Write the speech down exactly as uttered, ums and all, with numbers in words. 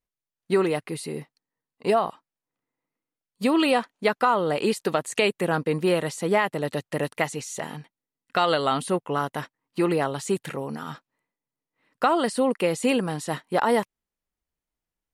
Julia kysyy. Joo. Julia ja Kalle istuvat skeittirampin vieressä jäätelötötteröt käsissään. Kallella on suklaata, Julialla sitruunaa. Kalle sulkee silmänsä ja ajattelee.